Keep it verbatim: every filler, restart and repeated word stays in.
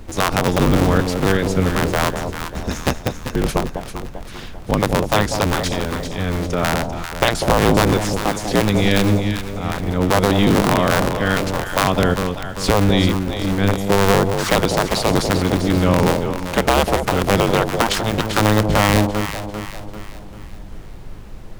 So I'll have a little bit more experience in the results. Beautiful. Wonderful. Thanks so much, Ian. And uh, thanks for everyone that's, that's tuning in. Uh, you know, whether you are a parent or a father, certainly minute forward, share this episode with somebody that you know could benefit from it, whether they're actually becoming a parent